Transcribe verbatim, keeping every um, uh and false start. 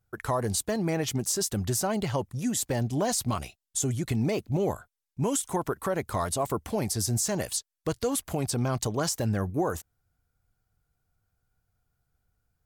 card and spend management system designed to help you spend less money so you can make more. Most corporate credit cards offer points as incentives, but those points amount to less than their worth.